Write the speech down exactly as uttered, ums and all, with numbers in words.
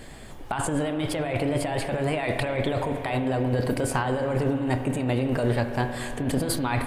पाच हजार M एचच्या बॅटरीला charge करायला हे अठरा वॅटला खूप टाईम लागून जातो, तर सहा हजारवरती तुम्ही नक्कीच इमॅजिन करू शकता तुमचा जो स्मार्टफोन